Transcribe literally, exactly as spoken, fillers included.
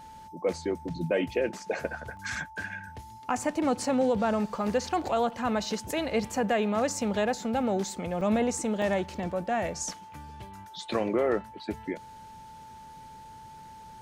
უკაცრიელს დაიჭერს. ასეთი მოცემულობა რომ მქონდეს, რომ ყველა თამაშის წინ ერთსა და იმავე სიმღერას უნდა მოусმინო. რომელი სიმღერა იქნებოდა ეს? Stronger, ესე ქვია.